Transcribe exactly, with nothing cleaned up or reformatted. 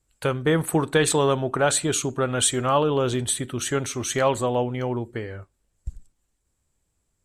També enforteix la democràcia supranacional i les institucions socials de la Unió Europea.